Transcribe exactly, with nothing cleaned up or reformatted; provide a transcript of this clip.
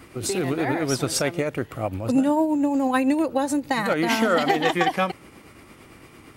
It was, it, it was a psychiatric problem, wasn't it? No, no, no. I knew it wasn't that. No, are you sure? I mean, if you'd come...